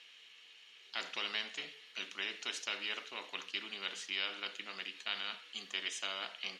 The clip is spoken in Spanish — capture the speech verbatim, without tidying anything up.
Actualmente, el proyecto está abierto a cualquier universidad latinoamericana interesada en